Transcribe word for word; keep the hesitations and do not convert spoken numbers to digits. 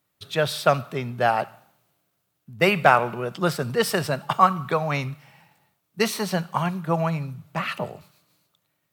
just something that they battled with. Listen, this is an ongoing, this is an ongoing battle.